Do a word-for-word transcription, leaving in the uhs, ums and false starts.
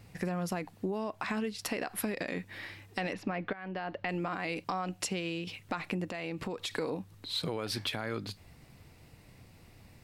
because everyone's like, what, how did you take that photo? And it's my granddad and my auntie back in the day in Portugal. So as a child,